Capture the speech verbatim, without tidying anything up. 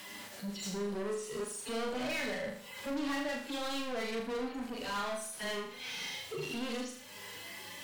It's, it's still there. When you have that feeling where you're doing something else and you just